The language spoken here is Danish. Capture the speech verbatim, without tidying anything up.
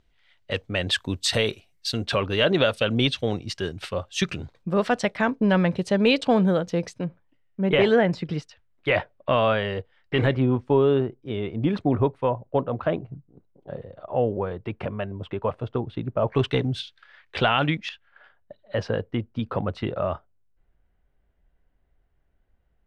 at man skulle tage, sådan tolkede jeg den i hvert fald, metroen i stedet for cyklen. Hvorfor tage kampen, når man kan tage metroen, hedder teksten, med et ja. billede af en cyklist? Ja, og øh, den har de jo fået øh, en lille smule hug for rundt omkring, øh, og øh, det kan man måske godt forstå, set i bagklogskabens klare lys. Altså, det, de kommer til at